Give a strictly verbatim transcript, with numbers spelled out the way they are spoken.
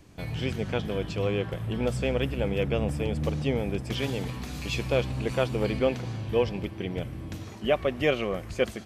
В жизни каждого человека. Именно своим родителям я обязан своими спортивными достижениями и считаю, что для каждого ребенка должен быть пример. Я поддерживаю сердце